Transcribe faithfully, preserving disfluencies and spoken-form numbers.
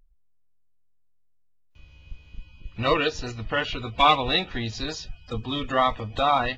Notice as the pressure of the bottle increases, the blue drop of dye